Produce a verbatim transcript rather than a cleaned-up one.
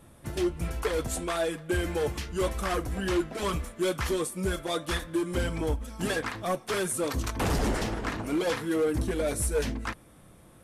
Couldn't touch my demo. Your career done, you just never get the memo. Yeah, a peasant. I love you and Killer said.